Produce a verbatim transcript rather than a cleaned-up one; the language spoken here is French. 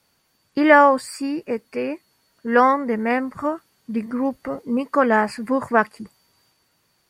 Il a aussi été l'un des membres du groupe Nicolas Bourbaki.